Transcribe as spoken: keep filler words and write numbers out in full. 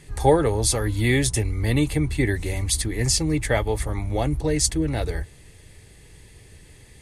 Portals are used in many computer games to instantly travel from one place to another.